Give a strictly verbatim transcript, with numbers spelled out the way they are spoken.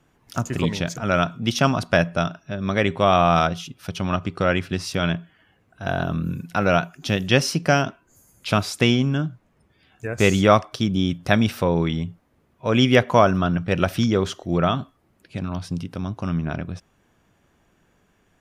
Attrice. Allora, diciamo, aspetta, eh, magari qua ci facciamo una piccola riflessione. Um, allora, c'è Jessica Chastain yes. per gli occhi di Tammy Faye, Olivia Colman per La figlia oscura, che non ho sentito manco nominare questa.